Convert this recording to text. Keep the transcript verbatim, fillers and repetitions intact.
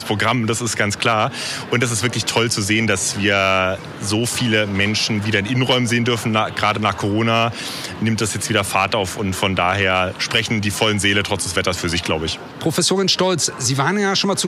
Programm, das ist ganz klar. Und das ist wirklich toll zu sehen, dass wir so viele Menschen wieder in Innenräumen sehen dürfen. Na, gerade nach Corona nimmt das jetzt wieder Fahrt auf und von daher sprechen die vollen Säle trotz des Wetters für sich, glaube ich. Professorin Stolz, Sie waren ja schon mal zu